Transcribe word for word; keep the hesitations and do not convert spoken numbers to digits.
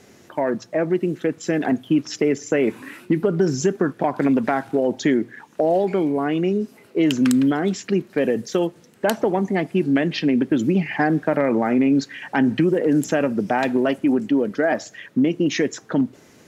cards. Everything fits in and keeps stays safe. You've got the zippered pocket on the back wall too. All the lining is nicely fitted. So that's the one thing I keep mentioning, because we hand cut our linings and do the inside of the bag like you would do a dress, making sure it's completely